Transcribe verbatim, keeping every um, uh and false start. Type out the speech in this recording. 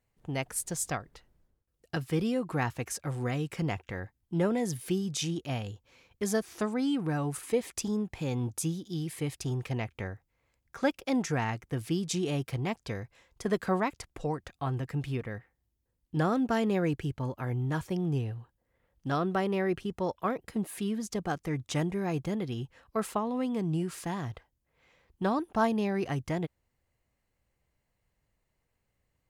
next to start. A Video Graphics Array Connector, known as V G A, is a three-row fifteen pin D E fifteen connector. Click and drag the V G A connector to the correct port on the computer. Non-binary people are nothing new. Non-binary people aren't confused about their gender identity or following a new fad. Non-binary identity